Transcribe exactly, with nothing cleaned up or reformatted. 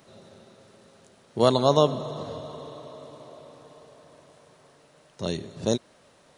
والغضب طيب